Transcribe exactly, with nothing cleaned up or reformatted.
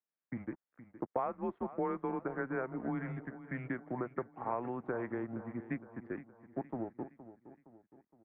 ফিল্ডে। তো পাঁচ বছর পরে ধরো দেখা যায় আমি ওই রিলেটেড ফিল্ডের কোন একটা ভালো জায়গায় নিজেকে দেখতে চাই প্রথমত।